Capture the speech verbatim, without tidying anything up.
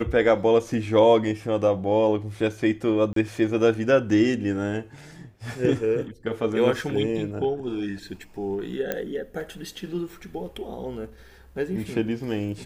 pega a bola, se joga em cima da bola, como se tivesse feito a defesa da vida dele, né? Uhum. E fica fazendo Eu acho cena. muito incômodo isso, tipo, e é, e é parte do estilo do futebol atual, né? Mas enfim. Infelizmente.